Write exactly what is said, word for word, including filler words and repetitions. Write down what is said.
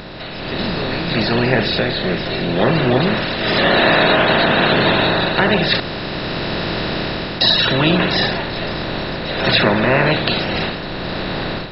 He's only had sex with one woman? I think it's sweet. It's romantic.